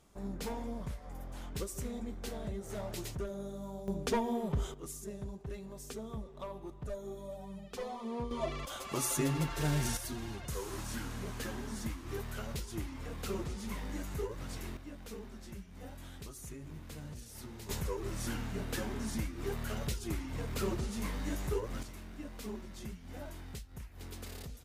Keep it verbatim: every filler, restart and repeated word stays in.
Bom, você me traz algo tão bom. Você não tem noção, algo tão bom. Você me traz isso todo dia, todo dia, todo dia, todo dia, todo dia, todo dia. Você me traz isso todo dia, todo dia, todo dia, todo dia, todo dia, todo dia.